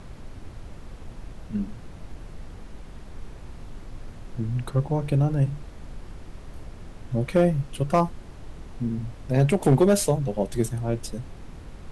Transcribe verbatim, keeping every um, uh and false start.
음, 음, 그럴 것 같긴 하네. 오케이, 좋다. 음, 내가 좀 궁금했어. 너가 어떻게 생각할지.